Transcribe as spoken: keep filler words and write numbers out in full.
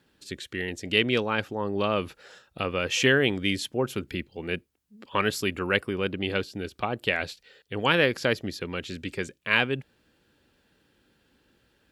experience and gave me a lifelong love of uh, sharing these sports with people. And it honestly directly led to me hosting this podcast. And why that excites me so much is because avid